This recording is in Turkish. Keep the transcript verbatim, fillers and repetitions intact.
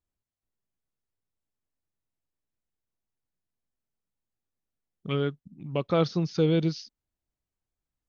Evet, bakarsın severiz.